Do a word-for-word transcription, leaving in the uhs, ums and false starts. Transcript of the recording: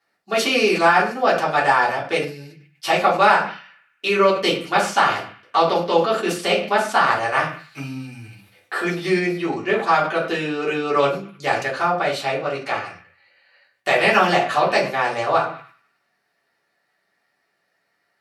ไม่ใช่ร้านนวดธรรมดานะเป็นใช้คำว่าอีโรติกมัสซาจเอาตรงๆก็คือเซ็กมัสซาจอะนะคือยืนอยู่ด้วยความกระตือรือร้นอยากจะเข้าไปใช้บริการแต่แน่นอนแหละเขาแต่งงานแล้วอะ